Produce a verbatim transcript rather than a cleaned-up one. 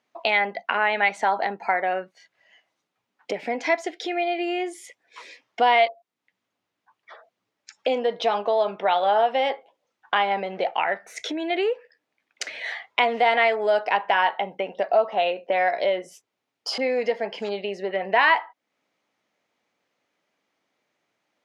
and I myself am part of different types of communities, but in the jungle umbrella of it, I am in the arts community. And then I look at that and think that, okay, there is two different communities within that.